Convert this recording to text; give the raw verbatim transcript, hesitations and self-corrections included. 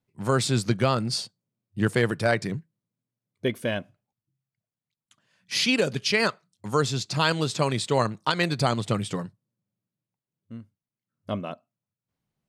versus the Guns, your favorite tag team. Big fan. Sheeta, the champ, versus Timeless Tony Storm. I'm into Timeless Tony Storm. Hmm. I'm not.